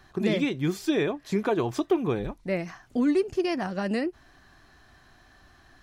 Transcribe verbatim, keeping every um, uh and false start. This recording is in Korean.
근데 네. 이게 뉴스예요? 지금까지 없었던 거예요? 네. 올림픽에 나가는